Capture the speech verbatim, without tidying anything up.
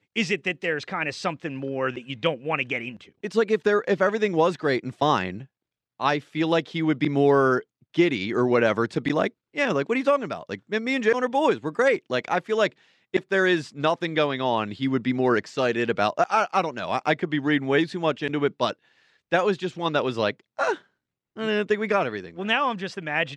Is it that there's kind of something more that you don't want to get into? It's like if there, if everything was great and fine, I feel like he would be more giddy or whatever to be like, yeah, like, what are you talking about? Like, me and Jalen are boys. We're great. Like, I feel like if there is nothing going on, he would be more excited about, I, I don't know. I, I could be reading way too much into it, but that was just one that was like, ah, I don't think we got everything. Well, now I'm just imagining